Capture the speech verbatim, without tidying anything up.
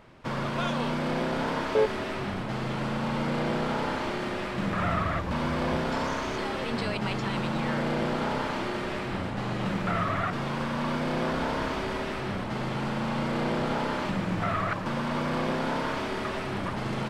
Enjoyed my time in Europe.